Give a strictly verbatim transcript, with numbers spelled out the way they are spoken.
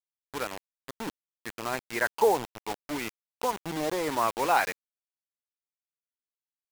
non ci sono anche i racconti con cui continueremo a volare